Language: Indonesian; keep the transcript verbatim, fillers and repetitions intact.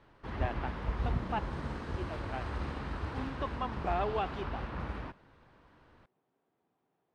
datang ke tempat kita berada untuk membawa kita